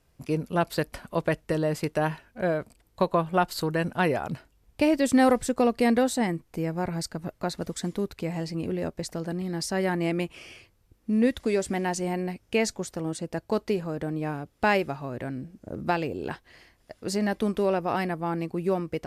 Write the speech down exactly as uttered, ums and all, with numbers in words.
Lapset opettelee sitä ö, koko lapsuuden ajan. Kehitysneuropsykologian dosentti ja varhaiskasvatuksen tutkija Helsingin yliopistolta Niina Sajaniemi. Nyt kun jos mennään siihen keskusteluun sitä kotihoidon ja päivähoidon välillä, siinä tuntuu olevan aina vaan niin kuin jompit